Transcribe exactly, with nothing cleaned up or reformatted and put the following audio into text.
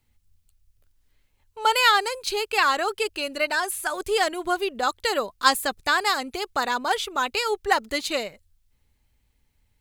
મને આનંદ છે કે આરોગ્ય કેન્દ્રના સૌથી અનુભવી ડોક્ટરો આ સપ્તાહના અંતે પરામર્શ માટે ઉપલબ્ધ છે.